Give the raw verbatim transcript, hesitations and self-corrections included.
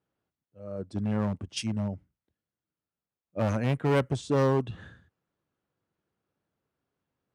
uh, De Niro and Pacino uh, anchor episode.